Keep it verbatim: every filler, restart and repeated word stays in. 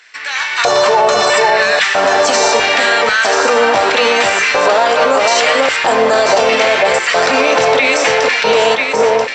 Она, она, скрыть преступление.